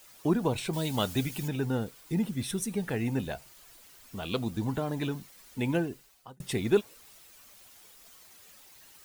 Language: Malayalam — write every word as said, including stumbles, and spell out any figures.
ഒരു വർഷമായി മദ്യപിക്കുന്നില്ലെന്ന് എനിക്ക് വിശ്വസിക്കാൻ കഴിയുന്നില്ല. നല്ല ബുദ്ധിമുട്ടാണെങ്കിലും നിങ്ങൾ അത് ചെയ്തല്ലോ.